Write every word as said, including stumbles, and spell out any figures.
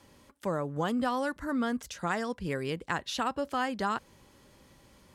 For a one dollar per month trial period at Shopify dot com.